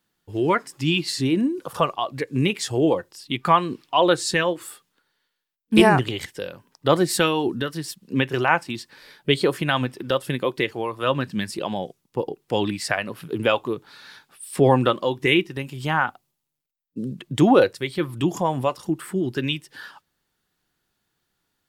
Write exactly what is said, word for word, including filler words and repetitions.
hoort die zin, of gewoon niks hoort. Je kan alles zelf inrichten. Ja. Dat is zo, dat is met relaties. Weet je, of je nou met, dat vind ik ook tegenwoordig wel met de mensen die allemaal po- poly zijn, of in welke vorm dan ook daten, denk ik, ja, doe het. Weet je, doe gewoon wat goed voelt en niet